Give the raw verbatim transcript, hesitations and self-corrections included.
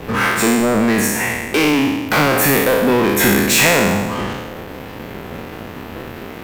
to run this any content uploaded to the channel.